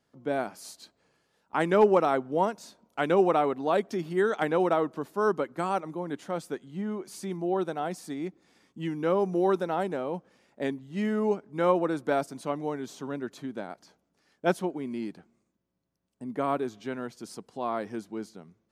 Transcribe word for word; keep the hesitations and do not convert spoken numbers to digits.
best. I know what I want. I know what I would like to hear. I know what I would prefer, but God, I'm going to trust that you see more than I see. You know more than I know, and you know what is best, and so I'm going to surrender to that. That's what we need. And God is generous to supply his wisdom.